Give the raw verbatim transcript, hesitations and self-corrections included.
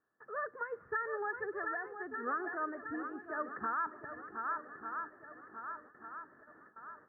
Look, my son wasn't arrested drunk on the T V show Cop. Cop, cop, cop, cop, cop.